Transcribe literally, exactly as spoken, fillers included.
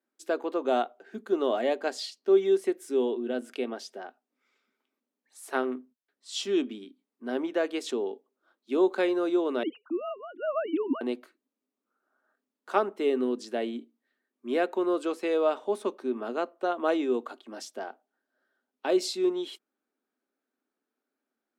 したことが服のあやかしという説を裏付けました。さん. 秋美、涙化粧、妖怪のような招く。漢帝の時代、都の女性は細く曲がった眉を描きました。哀愁に